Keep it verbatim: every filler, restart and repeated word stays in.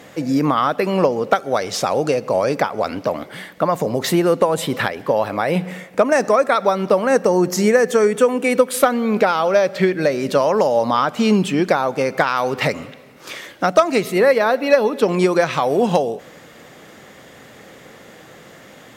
以馬丁路德為首嘅改革運動，咁啊馮牧師都多次提過，係咪？咁咧改革運動咧導致咧最終基督新教咧脫離咗羅馬天主教嘅教廷。嗱，當其時咧有一啲咧好重要嘅口號。